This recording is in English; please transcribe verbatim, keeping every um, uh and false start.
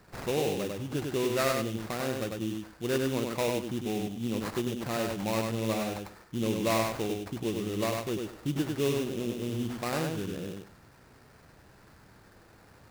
cool. Like, he just goes out and he finds, like, these, whatever you want to call these people, you know, stigmatized, marginalized, you know, lost souls, people that are lost souls. He just goes and, and, and he finds them, man.